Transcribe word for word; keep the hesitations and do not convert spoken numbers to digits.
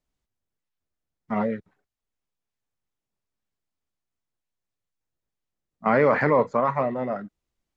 ايوه. ايوه حلوه بصراحه. لا لا.